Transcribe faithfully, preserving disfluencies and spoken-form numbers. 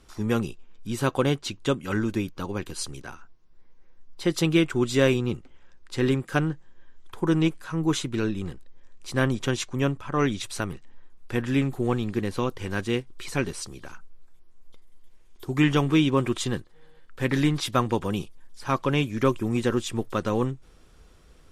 분명히 이 사건에 직접 연루돼 있다고 밝혔습니다. 체첸계의 조지아인인 젤림칸 토르닉 칸고시빌리는 지난 이천십구 년 팔월 이십삼일 베를린 공원 인근에서 대낮에 피살됐습니다. 독일 정부의 이번 조치는 베를린 지방법원이 사건의 유력 용의자로 지목받아온